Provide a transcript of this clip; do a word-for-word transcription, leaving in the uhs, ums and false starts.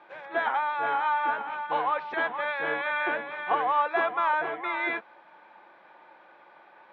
عاشق حال من می